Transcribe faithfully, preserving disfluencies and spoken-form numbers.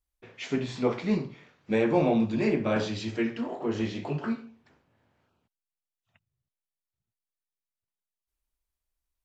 Je fais du snorkeling. Mais bon, à un moment donné, bah, j'ai j'ai fait le tour, quoi, j'ai j'ai compris.